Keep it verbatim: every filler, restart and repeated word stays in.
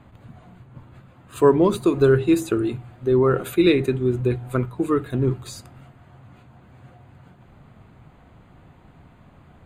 For most of their history, they were affiliated with the Vancouver Canucks.